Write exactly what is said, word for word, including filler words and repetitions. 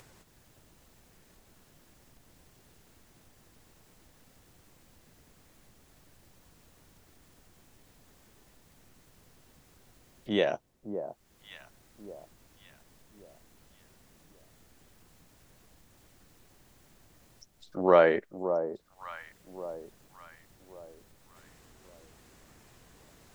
Yeah. Yeah. Yeah. Yeah. Yeah. Yeah. Right. Right. Right. Right. Right. Right.